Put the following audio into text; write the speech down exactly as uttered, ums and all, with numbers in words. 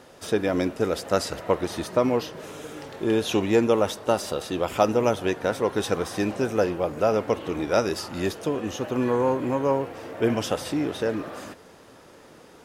Seriamente las tasas, porque si estamos eh, subiendo las tasas y bajando las becas, lo que se resiente es la igualdad de oportunidades, y esto nosotros no, no lo vemos así, o sea...